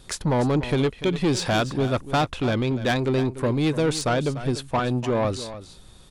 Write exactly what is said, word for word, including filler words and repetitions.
Next moment he lifted his head with a fat lemming dangling from either side of his fine jaws.